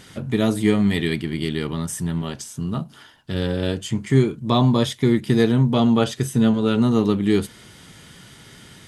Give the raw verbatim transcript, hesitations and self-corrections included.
Biraz yön veriyor gibi geliyor bana sinema açısından. Ee, çünkü bambaşka ülkelerin bambaşka sinemalarına dalabiliyorsun.